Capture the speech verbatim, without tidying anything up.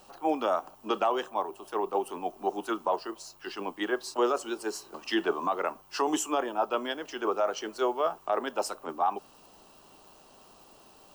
თქმა უნდა, უნდა დავეხმაროთ სოციალურ დაუცველ მოხუცებს, ბავშვებს, შრომის პირებს. ყველას ვიდრე ეს გჭირდება, მაგრამ შრომისუნარიან ადამიანებს გჭირდებათ არა შემწეობა, არამედ დასაქმება.